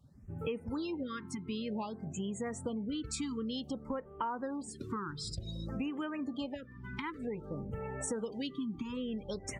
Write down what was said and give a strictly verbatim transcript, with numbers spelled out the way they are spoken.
If we want to be like Jesus, then we too need to put others first. Be willing to give up everything so that we can gain